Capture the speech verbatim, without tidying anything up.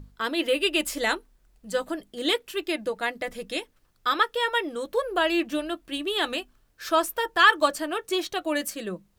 আমি রেগে গেছিলাম যখন ইলেকট্রিকের দোকানটা থেকে আমাকে আমার নতুন বাড়ির জন্য প্রিমিয়ামে সস্তা তার গছানোর চেষ্টা করেছিল।